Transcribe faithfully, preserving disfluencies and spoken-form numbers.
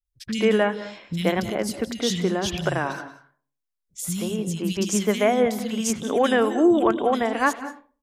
Stille, während der entzückte Schiller sprach. Sehen Sie, wie diese Wellen fließen, ohne Ruhe und ohne Rast.